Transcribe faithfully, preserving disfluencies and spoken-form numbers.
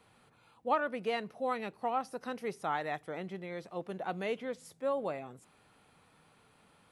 Water began pouring across the countryside after engineers opened a major spillway on